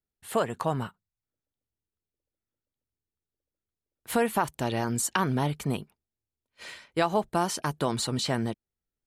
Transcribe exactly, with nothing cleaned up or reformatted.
Förekomma. Författarens anmärkning. Jag hoppas att de som känner